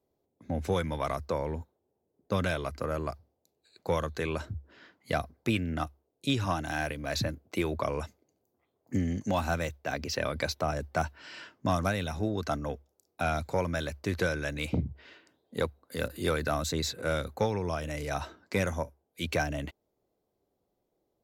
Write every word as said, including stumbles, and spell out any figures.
mun voimavarat on ollut todella, todella kortilla ja pinna ihan äärimmäisen tiukalla. Mm, mua hävettääkin se oikeastaan, että mä oon välillä huutanut ää, kolmelle tytölleni, jo, jo, joita on siis ä, koululainen ja kerhoikäinen.